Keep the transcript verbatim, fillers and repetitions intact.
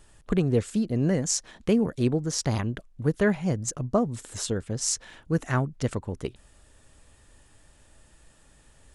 Putting their feet in this, they were able to stand with their heads above the surface without difficulty.